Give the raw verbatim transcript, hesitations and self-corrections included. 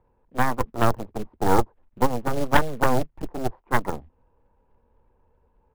Now that blood has been spilled, there is only one way to end the struggle.